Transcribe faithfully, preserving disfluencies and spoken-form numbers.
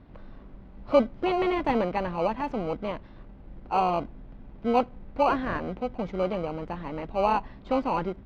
คือพี่ไม่แน่ใจเหมือนกันนะคะว่าถ้าสมมุติเนี่ยงดพวกอาหารพวกผงชูรสอย่างเดียวมันจะหายไหมเพราะว่าช่วงสองอาทิตย์